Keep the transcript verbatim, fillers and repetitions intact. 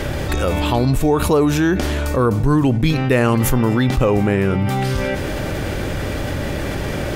of home foreclosure or a brutal beatdown from a repo man.